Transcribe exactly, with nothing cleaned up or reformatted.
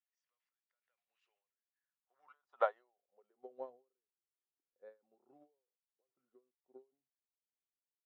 South Africa ta mmuso hore ho bulwe tsela eo molemong wa hore eh moruo wa Viljoenskroon